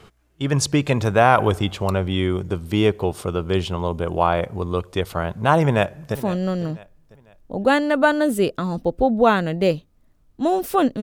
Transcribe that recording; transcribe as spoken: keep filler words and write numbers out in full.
Even speaking to that with each one of you, the vehicle for the vision a little bit, why it would look different. Not even that. No, no. Ogwan na ba no ze ahopopo bua no de. Momfon